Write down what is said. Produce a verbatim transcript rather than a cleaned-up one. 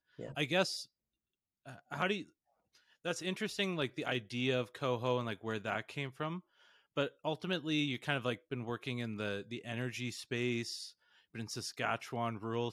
Yeah. I guess, uh, how do you, that's interesting. Like the idea of Coho and like where that came from, but ultimately you kind of like been working in the, the energy space, but in Saskatchewan, rural